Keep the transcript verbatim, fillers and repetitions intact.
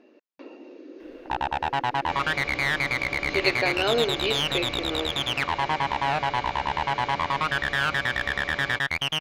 Телеканал Индийское кино.